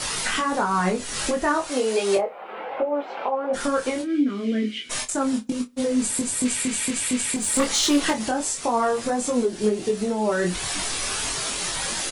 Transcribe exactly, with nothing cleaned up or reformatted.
Had I, without meaning it, forced on her inner knowledge some deeply which she had thus far resolutely ignored.